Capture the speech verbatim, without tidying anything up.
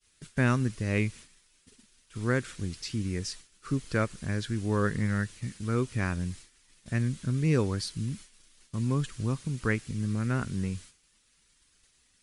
I found the day dreadfully tedious, cooped up as we were in our low cabin, and a meal was a most welcome break in the monotony.